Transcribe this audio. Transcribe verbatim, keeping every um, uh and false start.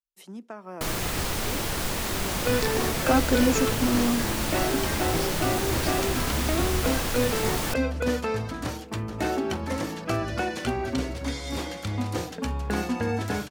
Fini par... euh, Как режут мыло.